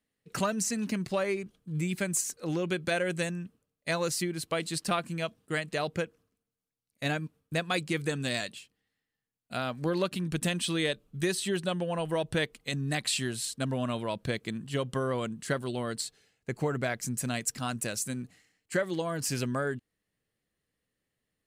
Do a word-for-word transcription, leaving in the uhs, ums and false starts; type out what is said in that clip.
Clemson can play defense a little bit better than L S U, despite just talking up Grant Delpit, and I'm that might give them the edge. Uh, we're looking potentially at this year's number one overall pick and next year's number one overall pick, and Joe Burrow and Trevor Lawrence, the quarterbacks in tonight's contest. And Trevor Lawrence has emerged